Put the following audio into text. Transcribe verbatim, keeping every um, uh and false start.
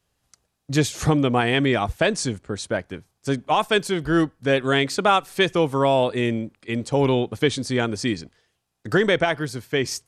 just from the Miami offensive perspective. It's an offensive group that ranks about fifth overall in, in total efficiency on the season. The Green Bay Packers have faced